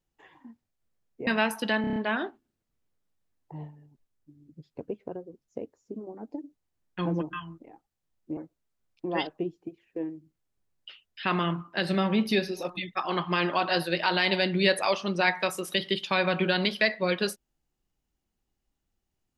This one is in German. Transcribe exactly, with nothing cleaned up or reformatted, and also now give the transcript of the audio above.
Ja. Warst du dann da? Äh, ich glaube, ich war da so sechs, sieben Monate. Oh, also, wow. Ja, ja. War richtig schön. Hammer. Also Mauritius ist auf jeden Fall auch nochmal ein Ort. Also alleine, wenn du jetzt auch schon sagst, dass es richtig toll war, du dann nicht weg wolltest,